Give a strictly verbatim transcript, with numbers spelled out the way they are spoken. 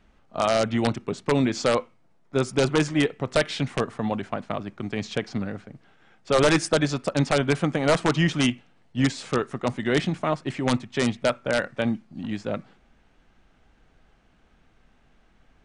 Uh, do you want to postpone this? So there's, there's basically a protection for, for modified files. It contains checksum and everything. So that is, that is an entirely different thing. And that's what usually used for, for configuration files. If you want to change that there, then use that.